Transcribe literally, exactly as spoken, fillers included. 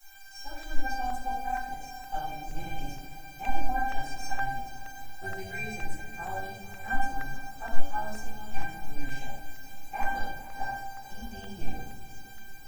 Socially responsible practice, helping communities, and a more just society, with degrees in psychology, counseling, public policy, and leadership. Adler dot E D U